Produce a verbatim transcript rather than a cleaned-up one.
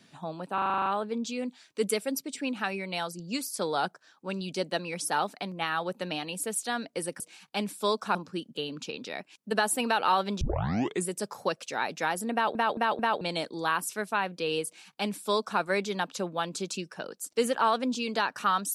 home with Olive and June, the difference between how your nails used to look when you did them yourself and now with the Mani system is a and full complete game changer. The best thing about Olive and June is it's a quick dry. Dries in about about about about a minute, lasts for five days, and full coverage in up to one to two coats. Visit olive and june dot com